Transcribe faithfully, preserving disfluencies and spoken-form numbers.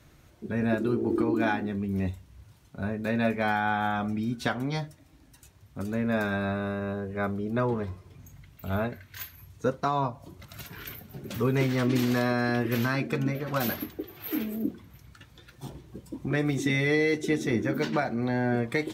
Đây là đôi bồ câu gà nhà mình này. Đấy, đây là gà mí trắng nhé. Còn đây là gà mí nâu này. Đấy, rất to. Đôi này nhà mình là gần hai cân đấy các bạn ạ. Hôm nay mình sẽ chia sẻ cho các bạn cách